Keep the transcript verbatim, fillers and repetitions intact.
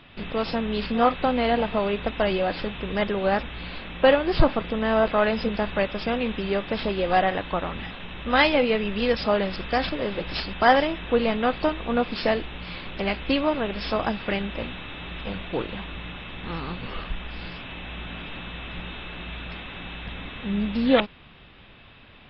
Incluso Miss Norton era la favorita para llevarse el primer lugar, pero un desafortunado error en su interpretación impidió que se llevara la corona. May había vivido sola en su casa desde que su padre, William Norton, un oficial en activo, regresó al frente en julio. Mm. Dios.